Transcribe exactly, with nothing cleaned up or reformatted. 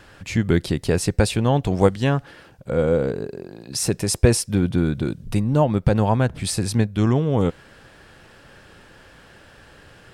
YouTube qui est, qui est assez passionnante. On voit bien euh, cette espèce de, de, de, d'énorme panorama de plus de seize mètres de long. Euh,